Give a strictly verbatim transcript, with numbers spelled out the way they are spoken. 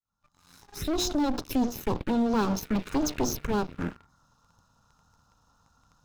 Хищные птицы онлайн смотреть бесплатно.